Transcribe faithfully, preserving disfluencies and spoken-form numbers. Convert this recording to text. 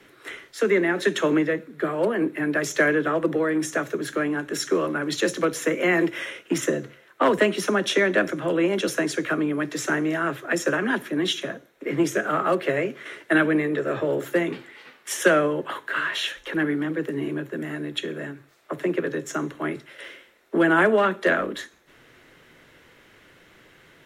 So the announcer told me to go, and, and I started all the boring stuff that was going on at the school. And I was just about to say, and he said, oh, thank you so much, Sharon Dunn from Holy Angels. Thanks for coming. You went to sign me off. I said, I'm not finished yet. And he said, oh, okay. And I went into the whole thing. So, oh gosh, can I remember the name of the manager then? I'll think of it at some point. When I walked out,